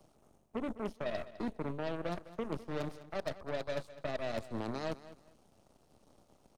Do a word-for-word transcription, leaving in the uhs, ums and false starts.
proposar i promoure solucions adequades per a esmenar